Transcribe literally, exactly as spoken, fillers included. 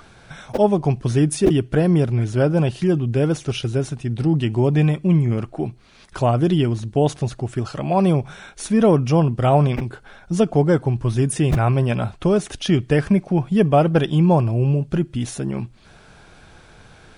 Ova kompozicija je premijerno izvedena hiljadu devetsto šezdeset druge. godine u Njujorku. Klavir je uz Bostonsku filharmoniju svirao John Browning, za koga je kompozicija i namenjena, to jest čiju tehniku je Barber imao na umu pri pisanju.